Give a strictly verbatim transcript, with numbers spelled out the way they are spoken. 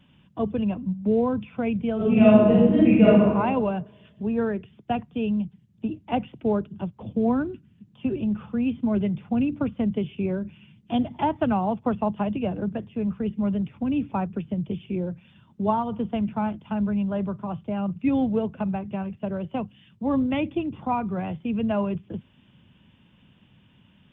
opening up more trade deals. You know, this is in Iowa, we are expecting the export of corn to increase more than twenty percent this year, and ethanol, of course, all tied together, but to increase more than twenty-five percent this year, while at the same time bringing labor costs down. Fuel will come back down, et cetera. So we're making progress, even though it's a